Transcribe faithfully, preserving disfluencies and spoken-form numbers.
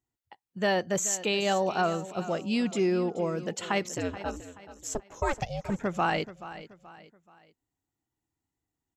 the the scale of of what you do or the types of, of support that you can provide.